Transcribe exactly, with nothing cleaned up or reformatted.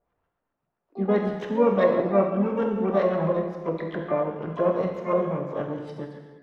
Über die Thur bei Oberbüren wurde eine Holzbrücke gebaut und dort ein Zollhaus errichtet.